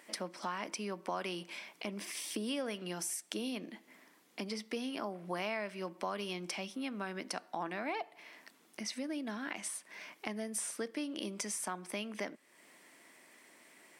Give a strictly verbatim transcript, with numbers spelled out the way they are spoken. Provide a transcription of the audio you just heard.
to apply it to your body and feeling your skin and just being aware of your body and taking a moment to honor it is really nice. And then slipping into something that